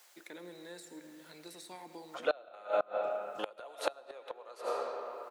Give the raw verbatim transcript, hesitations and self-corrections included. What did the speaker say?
الكلام الناس والهندسة صعبة ومش لا لا ده أول سنة دي يعتبر أسهل.